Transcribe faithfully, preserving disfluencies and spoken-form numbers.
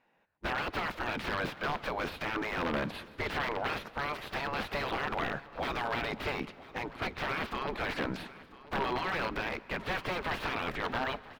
The outdoor furniture is built to withstand the elements, featuring rust-proof stainless steel hardware, weather-ready teak, and quick-dry foam cushions. For Memorial Day, get fifteen percent off your Burrow